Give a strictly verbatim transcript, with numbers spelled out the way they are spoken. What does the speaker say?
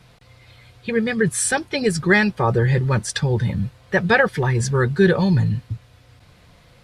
He remembered something his grandfather had once told him, that butterflies were a good omen.